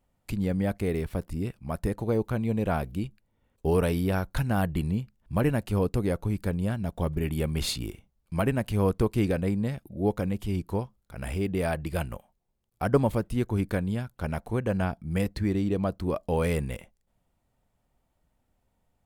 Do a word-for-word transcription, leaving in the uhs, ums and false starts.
kinyia mĩaka ĩrĩa ĩbatiĩ matekũgayũkanio nĩ rangi, ũraiya kana ndini, marĩ na kĩhoto gĩa kũhikania na kwambĩrĩria mĩciĩ, marĩ na kĩhoto kĩiganaine guoka nĩ kĩhiko kana hĩndĩ ya ndigano. Andũ mabatiĩ kũhikania kana kwendana metuĩrĩire matua o ene.